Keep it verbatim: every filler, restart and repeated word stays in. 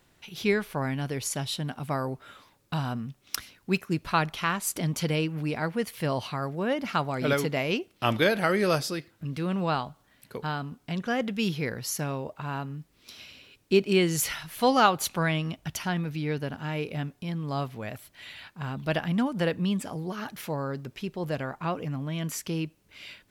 here for another session of our um, weekly podcast. And today we are with Phil Harwood. How are Hello. you today? I'm good. How are you, Leslie? I'm doing well. Cool. Um, and glad to be here. So um, it is full out spring, a time of year that I am in love with. Uh, but I know that it means a lot for the people that are out in the landscape,